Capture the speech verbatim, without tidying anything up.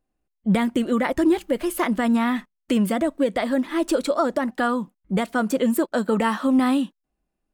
Đang tìm ưu đãi tốt nhất về khách sạn và nhà. Tìm giá độc quyền tại hơn hai triệu chỗ ở toàn cầu. Đặt phòng trên ứng dụng Agoda hôm nay.